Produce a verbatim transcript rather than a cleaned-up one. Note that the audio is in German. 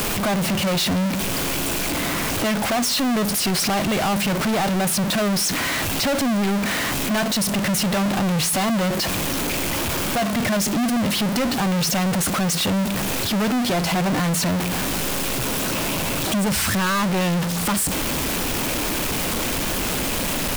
gratification. Their question lifts you slightly off your pre-adolescent toes, tilting you not just because you don't understand it, but because even if you did understand this question, you wouldn't yet have an answer. Diese Frage, was